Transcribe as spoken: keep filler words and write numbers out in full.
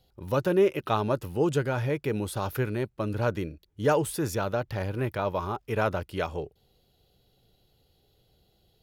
وطنِ اقامت وہ جگہ ہے کہ مسافر نے پندرہ دن یا اس سے زیادہ ٹھہرنے کا وہاں ارادہ کیا ہو۔